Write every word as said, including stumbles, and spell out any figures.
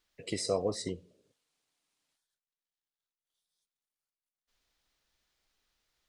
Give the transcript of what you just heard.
qui sort aussi.